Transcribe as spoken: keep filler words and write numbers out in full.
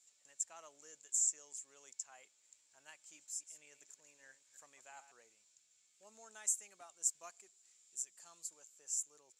and it's got a lid that seals really tight, and that keeps any of the cleaner from evaporating. One more nice thing about this bucket is it comes with this little